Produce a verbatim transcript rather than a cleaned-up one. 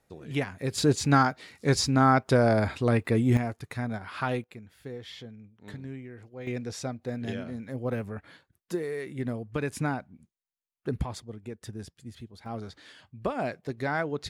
Yeah, it's it's not it's not uh, like uh, you have to kind of hike and fish and mm. canoe your way into something and, yeah. and, and whatever, you know. But it's not impossible to get to this these people's houses. But the guy will